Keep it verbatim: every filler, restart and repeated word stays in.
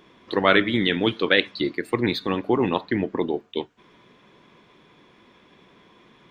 trovare vigne molto vecchie che forniscono ancora un ottimo prodotto.